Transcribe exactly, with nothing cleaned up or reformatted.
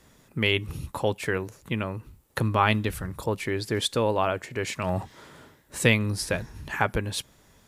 made culture, you know, combined different cultures, there's still a lot of traditional things that happen